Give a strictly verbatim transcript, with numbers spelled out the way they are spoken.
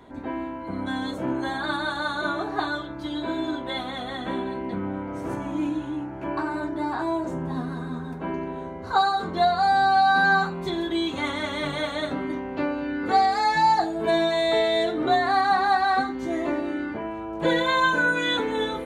But now how to bend, think, understand, hold on to the end. Valley, mountain, the river